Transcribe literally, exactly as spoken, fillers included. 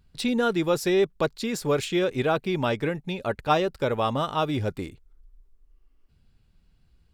પછીના દિવસે, પચ્ચીસ વર્ષીય ઇરાકી માઇગ્રન્ટની અટકાયત કરવામાં આવી હતી.